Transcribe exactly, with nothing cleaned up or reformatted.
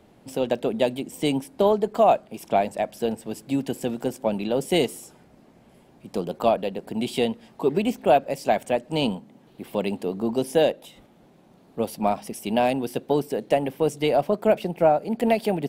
So Datuk Jagjit Singh told the court his client's absence was due to cervical spondylosis. He told the court that the condition could be described as life-threatening, referring to a Google search. Rosmah, sixty-nine, was supposed to attend the first day of her corruption trial in connection with the